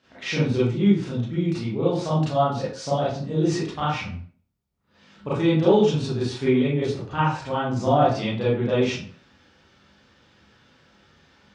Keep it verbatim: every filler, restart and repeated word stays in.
Actions of youth and beauty will sometimes excite an illicit passion, but the indulgence of this feeling is the path to anxiety and degradation.